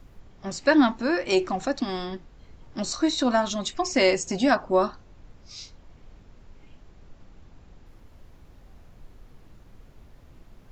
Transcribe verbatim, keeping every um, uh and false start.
on se perd un peu et qu'en fait on, on se rue sur l'argent. Tu penses que c'est- c'était dû à quoi?